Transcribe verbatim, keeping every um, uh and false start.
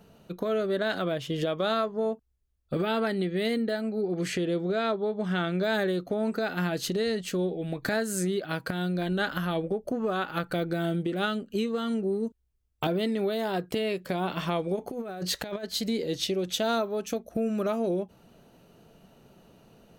kworobera abashaija baabo baaba nibenda ngu obushwere bwabo buhangare kwonka aha kiro ekyo omukazi akangana ahabw'okuba akagambira iba ngu abe niwe yateeka ahabw'okuba kikaba kiri ekiro kyabo ky'okuhuumuraho.